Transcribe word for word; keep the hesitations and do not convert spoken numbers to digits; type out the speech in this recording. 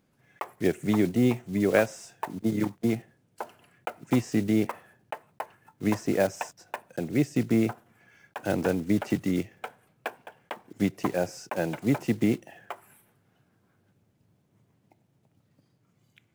We have V U D, V U S, V U B, V C D, V C S, and V C B, and then V T D, V T S, and V T B.